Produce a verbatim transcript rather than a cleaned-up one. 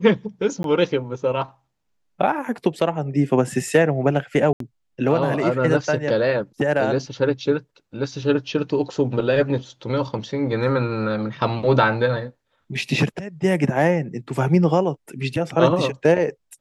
اسمه رخم بصراحة. اه حاجته بصراحه نظيفه بس السعر مبالغ فيه قوي. اللي هو انا هلاقيه اه في انا حته نفس تانية الكلام. بسعر اقل. لسه شاري تيشيرت لسه شاري تيشيرت اقسم بالله يا ابني ب ستمية وخمسين جنيه من من حمود عندنا يعني. مش تيشرتات دي يا جدعان، انتوا فاهمين غلط، مش دي اسعار اه التيشرتات.